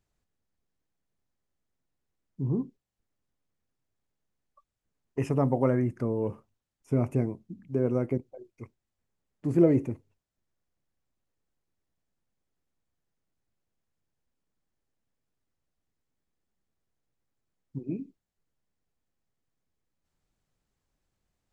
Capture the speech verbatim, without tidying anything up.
Ujú. Esa tampoco la he visto, Sebastián. De verdad que no la he visto. ¿Tú sí la viste? Ujú.